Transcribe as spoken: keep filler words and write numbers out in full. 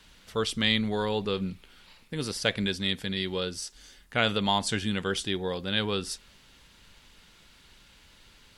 first main world of, I think it was the second Disney Infinity, was kind of the Monsters University world, and it was